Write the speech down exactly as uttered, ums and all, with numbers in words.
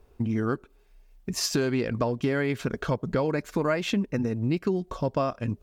Europe, with Serbia and Bulgaria for the copper gold exploration, and then nickel, copper, and